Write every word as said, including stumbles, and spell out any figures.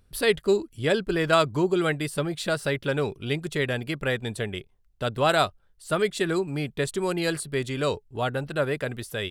వెబ్సైట్కు Yelp లేదా Google వంటి సమీక్షా సైట్లను లింక్ చేయడానికి ప్రయత్నించండి, తద్వారా సమీక్షలు మీ టెస్టిమోనియల్స్ పేజీలో వాటంతట అవే కనిపిస్తాయి.